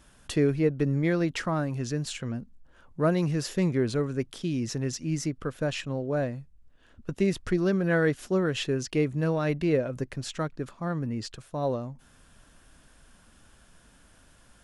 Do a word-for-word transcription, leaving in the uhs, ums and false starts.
Two, he had been merely trying his instrument, running his fingers over the keys in his easy professional way. But these preliminary flourishes gave no idea of the constructive harmonies to follow.